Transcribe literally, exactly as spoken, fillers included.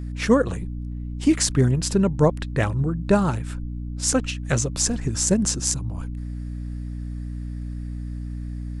Shortly, he experienced an abrupt downward dive, such as upset his senses somewhat.